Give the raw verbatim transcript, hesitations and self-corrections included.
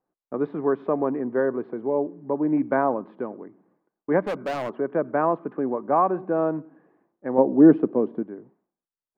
Now, this is where someone invariably says, well, but we need balance, don't we? We have to have balance. We have to have balance between what God has done and what we're supposed to do.